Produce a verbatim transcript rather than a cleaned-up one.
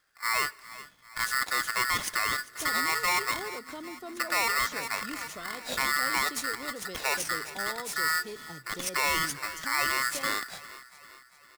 Coming from your worship, you've tried different ways to get rid of it, but they all just hit a dead end. Time to say